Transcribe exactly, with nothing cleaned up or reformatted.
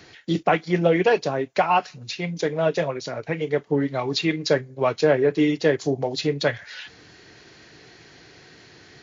而第二類咧就係家庭簽證啦，即係我哋成日聽見嘅配偶簽證或者係一啲即係父母簽證。